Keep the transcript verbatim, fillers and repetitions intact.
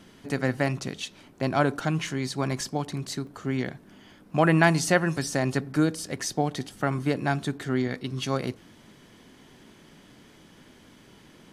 advantage than other countries when exporting to Korea. More than ninety-seven percent of goods exported from Vietnam to Korea enjoy a